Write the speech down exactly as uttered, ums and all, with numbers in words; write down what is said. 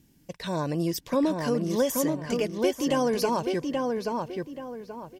dot com and use promo code LISTEN to get fifty dollars off your fifty dollars off your fifty dollars off.